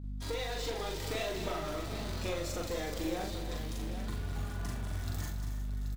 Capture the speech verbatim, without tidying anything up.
Terra chama terra de barranco. Quem é essa terra aqui é